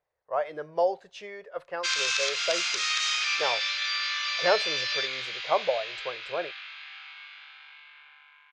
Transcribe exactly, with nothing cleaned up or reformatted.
right? In the multitude of counselors, there is safety. Now, counselors are pretty easy to come by in twenty twenty.